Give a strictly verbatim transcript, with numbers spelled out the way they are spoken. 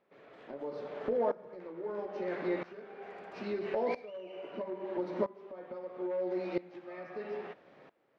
and was fourth in the World Championship. She is also coach, was coached by Bella Caroli in gymnastics.